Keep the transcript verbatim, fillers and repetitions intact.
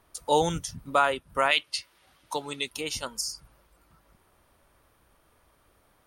It was owned by Bright Communications.